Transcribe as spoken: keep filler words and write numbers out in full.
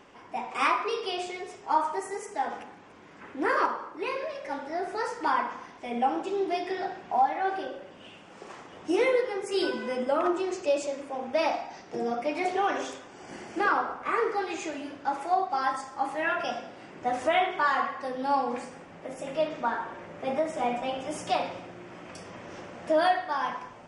the applications of the system. Now, let me come to the first part, the launching vehicle or rocket. Here you can see the launching station from where the rocket is launched. Now, I am going to show you a four parts of a rocket. The front part, the nose. The second part, where the satellites escape. Third part,